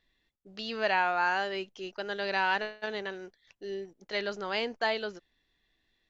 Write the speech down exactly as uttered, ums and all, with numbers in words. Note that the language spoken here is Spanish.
vibra, ¿va? De que cuando lo grabaron eran l- entre los noventa y los